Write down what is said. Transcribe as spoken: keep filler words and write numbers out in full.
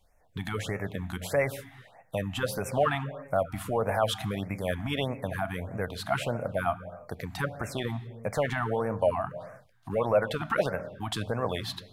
negotiated in good faith. And just this morning, uh, before the House committee began meeting and having their discussion about the contempt proceeding, Attorney General William Barr wrote a letter to the President, which has been released,